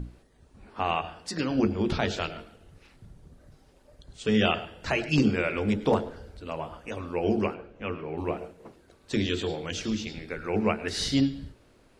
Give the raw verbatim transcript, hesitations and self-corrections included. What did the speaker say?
啊，这个人稳如泰山了，所以啊，太硬了容易断，知道吧？要柔软，要柔软，这个就是我们修行一个柔软的心。